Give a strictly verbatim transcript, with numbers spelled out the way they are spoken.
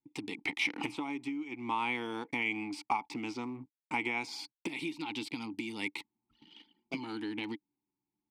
the big picture. And so I do admire Aang's optimism, I guess. That he's not just going to be, like, murdered every